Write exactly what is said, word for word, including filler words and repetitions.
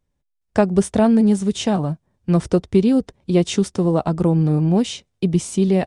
Как бы странно ни звучало, но в тот период я чувствовала огромную мощь и бессилие